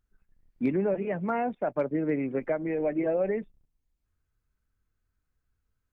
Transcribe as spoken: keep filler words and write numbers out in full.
Y en unos días más, a partir del recambio de validadores,